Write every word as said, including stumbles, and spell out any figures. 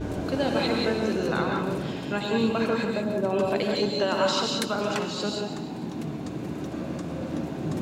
كده بحب انزل العب، رايحين البحر بحب انزل اعوم في اي حته، على الشط بقى مش على الشط.